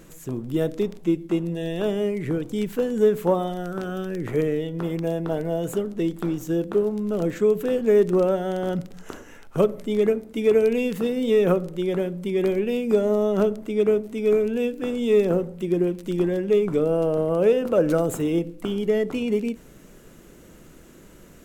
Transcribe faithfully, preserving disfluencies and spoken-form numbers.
Souviens-tu tes neiges qui faisaient froid, j'ai mis la main sur tes cuisses pour me réchauffer les doigts. Hop tigalop tigalop les filles, hop tigalop tigalop les gars, hop tigalop tigalop les filles, hop tigalop tigalop les gars, et balancez, tida tida tida.